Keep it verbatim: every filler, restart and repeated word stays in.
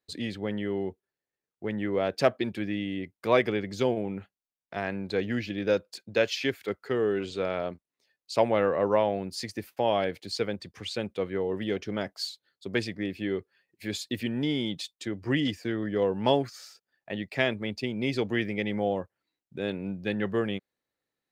is when you when you uh, tap into the glycolytic zone, and uh, usually that that shift occurs uh, somewhere around sixty-five to seventy percent of your V O two max. So basically, if you if you if you need to breathe through your mouth and you can't maintain nasal breathing anymore, then then you're burning